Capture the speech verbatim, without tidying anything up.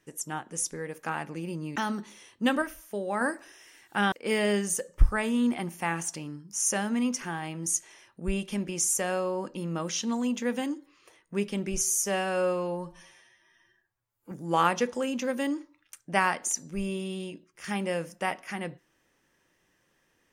It's not the Spirit of God leading you. Um, number four um, is praying and fasting. So many times we can be so emotionally driven. We can be so logically driven that we kind of, that kind of